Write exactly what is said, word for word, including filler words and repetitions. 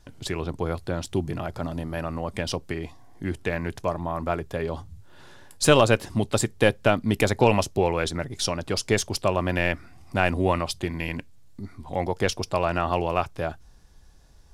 silloisen puheenjohtajan Stubbin aikana niin meinannut oikein sopii yhteen. Nyt varmaan välit ei ole sellaiset, mutta sitten, että mikä se kolmas puolue esimerkiksi on, että jos keskustalla menee näin huonosti, niin onko keskustalla enää halua lähteä